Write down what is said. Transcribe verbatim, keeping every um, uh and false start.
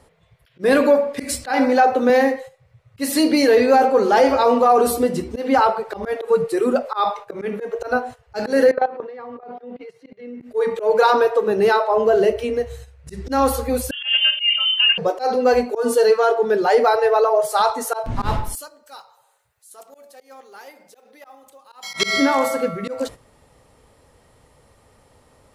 मेरे को fix time मिला तो मैं किसी भी रविवार को लाइव आऊंगा और उसमें जितने भी आपके कमेंट वो जरूर आप कमेंट में बताना। अगले रविवार को नहीं आऊंगा क्योंकि इसी दिन कोई प्रोग्राम है तो मैं नहीं आ पाऊंगा, लेकिन जितना हो सके उससे बता दूंगा कि कौन से रविवार को मैं लाइव आने वाला हूं। और साथ ही साथ आप सबका सपोर्ट चाहिए और लाइव जब भी आऊं तो आप जितना हो सके वीडियो को